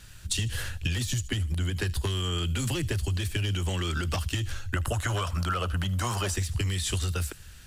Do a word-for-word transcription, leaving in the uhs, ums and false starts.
Les suspects devaient être, euh, devraient être déférés devant le, le parquet. Le procureur de la République devrait s'exprimer sur cette affaire.